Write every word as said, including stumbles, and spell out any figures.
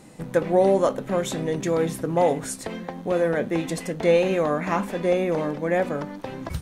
the role that the person enjoys the most, whether it be just a day or half a day or whatever.